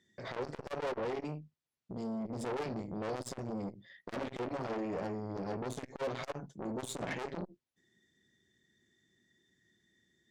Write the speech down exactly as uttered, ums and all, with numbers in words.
حاولت اتابعه بعيني، بي- بيزاولني اللي هو مثلا ي- يعمل كأنه هي- هي- هيبص الكورة لحد ويبص ناحيته.